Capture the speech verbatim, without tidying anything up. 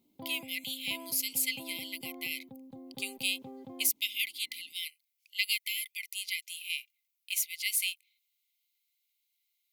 کے معنی ہے مسلسل یا لگاتار، کیونکہ اس پہاڑ کی ڈھلوان لگاتار بڑھتی جاتی ہے، اس وجہ سے